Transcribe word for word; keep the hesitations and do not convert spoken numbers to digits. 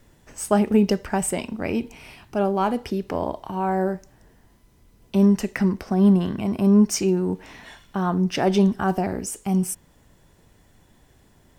slightly depressing, right? But a lot of people are into complaining and into um, judging others. And